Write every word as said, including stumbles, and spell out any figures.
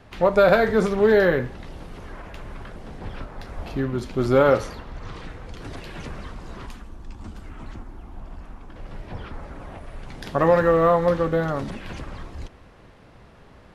What the heck? This is weird. Cube is possessed. I don't want to go. I don't want to go down.